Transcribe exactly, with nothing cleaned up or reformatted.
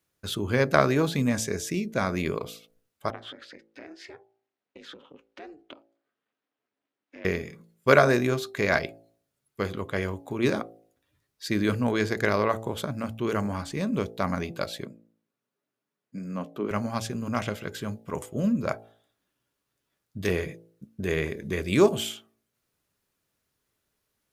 se sujeta a Dios y necesita a Dios para su existencia y su sustento. Eh, fuera de Dios, ¿qué hay? Pues lo que hay es oscuridad. Si Dios no hubiese creado las cosas, no estuviéramos haciendo esta meditación. No estuviéramos haciendo una reflexión profunda de, de, de Dios.